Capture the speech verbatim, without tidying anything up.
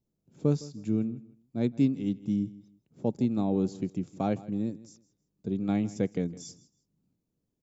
first June nineteen eighty, fourteen hours fifty five minutes thirty nine seconds.